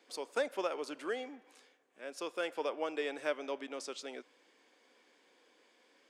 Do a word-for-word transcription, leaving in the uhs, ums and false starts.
I'm so thankful that was a dream, and so thankful that one day in heaven there'll be no such thing as